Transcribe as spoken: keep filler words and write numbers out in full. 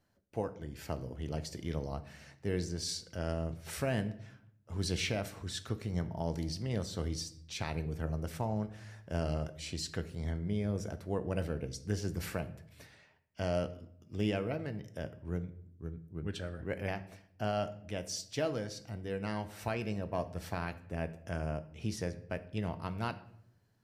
portly fellow. He likes to eat a lot. There's this uh, friend who's a chef who's cooking him all these meals. So he's chatting with her on the phone. Uh, she's cooking him meals at work, whatever it is. This is the friend. Uh, Leah Remini, uh, Rem, Rem, Rem, whichever, Rem, uh, gets jealous, and they're now fighting about the fact that uh, he says, but, you know, I'm not